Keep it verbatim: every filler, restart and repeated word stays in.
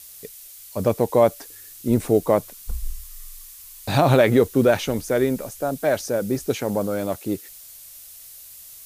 adatokat, infókat a legjobb tudásom szerint. Aztán persze biztosan van olyan, aki